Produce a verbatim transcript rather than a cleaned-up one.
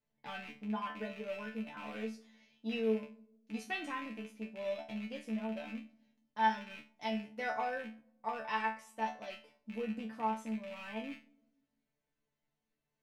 um, not regular working hours, you you spend time with these people and you get to know them. Um, and there are are acts that like would be crossing the line.